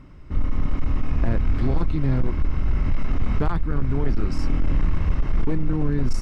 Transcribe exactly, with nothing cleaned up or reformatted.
at blocking out background noises, wind noise,